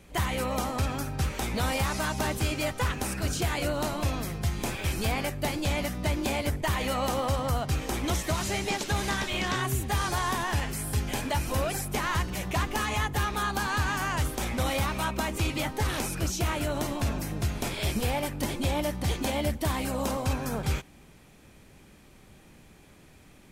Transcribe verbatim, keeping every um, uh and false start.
Но я по тебе так скучаю. Не лето, не лето, не летаю. Ну что же между нами осталось? Да пустяк, какая-то малость. Но я по тебе так скучаю. Не лето, не лето, не летаю.